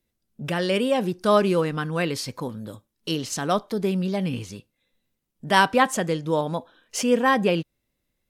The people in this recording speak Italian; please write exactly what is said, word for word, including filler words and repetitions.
Galleria Vittorio Emanuele secondo, il salotto dei milanesi. Da Piazza del Duomo si irradia il